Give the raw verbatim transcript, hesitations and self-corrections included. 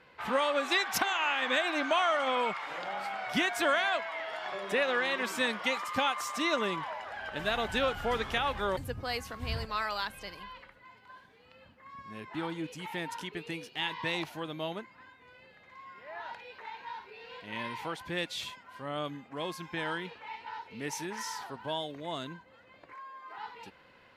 Throw is in time. Haley Morrow gets her out. Taylor Anderson gets caught stealing, and that'll do it for the Cowgirls. It plays from Haley Morrow last inning. The B Y U defense keeping things at bay for the moment. And the first pitch from Rosenberry misses for ball one.